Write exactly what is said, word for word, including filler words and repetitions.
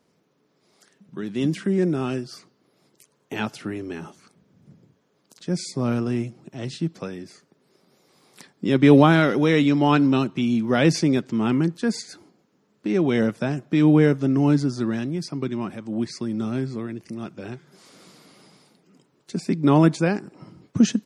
Breathe in through your nose, out through your mouth. Just slowly, as you please. You'll be aware where your mind might be racing at the moment. Just be aware of that. Be aware of the noises around you. Somebody might have a whistly nose or anything like that. Just acknowledge that. Push it